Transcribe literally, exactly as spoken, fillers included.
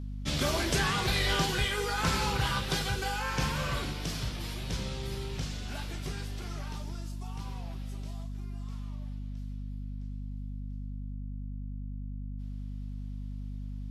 Going down the only road I've ever known. Like a drifter I was born to walk alone.